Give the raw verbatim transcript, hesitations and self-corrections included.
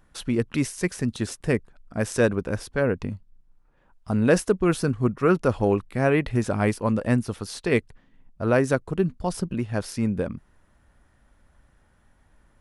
must be at least six inches thick, I said with asperity. Unless the person who drilled the hole carried his eyes on the ends of a stick, Eliza couldn't possibly have seen them.